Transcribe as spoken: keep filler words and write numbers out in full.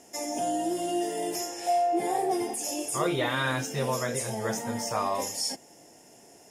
Oh yes, they've already undressed themselves.